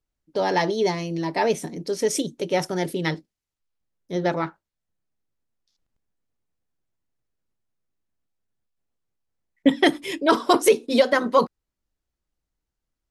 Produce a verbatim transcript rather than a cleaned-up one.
toda la vida en la cabeza. Entonces sí, te quedas con el final, es verdad. No, sí, yo tampoco.